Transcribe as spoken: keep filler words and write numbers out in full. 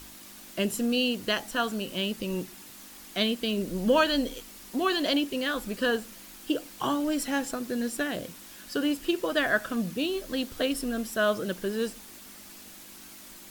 And to me, that tells me anything, anything more than, more than anything else, because he always has something to say. So these people that are conveniently placing themselves in a position,